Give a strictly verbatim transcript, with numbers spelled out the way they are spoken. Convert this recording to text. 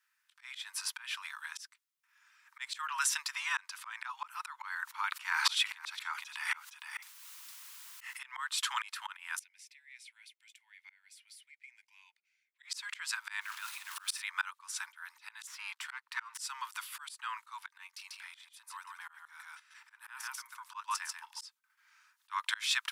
Patients especially a risk. Make sure to listen to the end to find out what other Wired podcasts you can check out today. today. In March twenty twenty, as a mysterious respiratory virus was sweeping the globe, researchers at Vanderbilt University Medical Center in Tennessee tracked down some of the first known COVID nineteen patients in North America and asked them for blood samples. Doctors shipped